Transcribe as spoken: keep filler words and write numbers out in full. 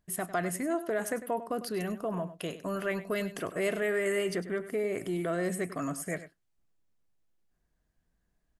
desaparecidos, pero hace poco tuvieron como que un reencuentro. R B D, yo creo que lo debes de conocer.